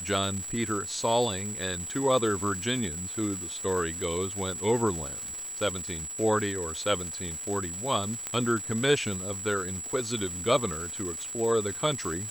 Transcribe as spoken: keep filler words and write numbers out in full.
John Peter Salling and two other Virginians who, the story goes, went overland, seventeen forty or seventeen forty-one, under commission of their inquisitive governor to explore the country